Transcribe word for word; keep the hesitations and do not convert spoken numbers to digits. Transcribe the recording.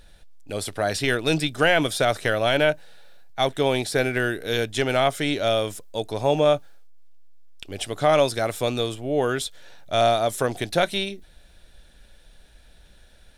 No surprise here. Lindsey Graham of South Carolina, outgoing Senator uh, Jim Inhofe of Oklahoma. Mitch McConnell's got to fund those wars. Uh, from Kentucky,